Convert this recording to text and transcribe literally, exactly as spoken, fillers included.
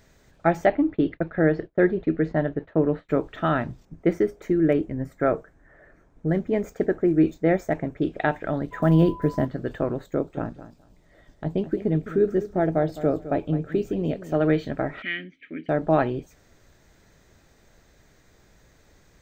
Our second peak occurs at thirty-two percent of the total stroke time. This is too late in the stroke. Olympians typically reach their second peak after only twenty-eight percent of the total stroke time. I think we could improve this part of our stroke by increasing the acceleration of our hands towards our bodies